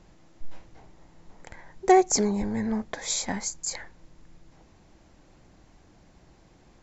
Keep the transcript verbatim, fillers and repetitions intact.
дайте мне минуту счастья.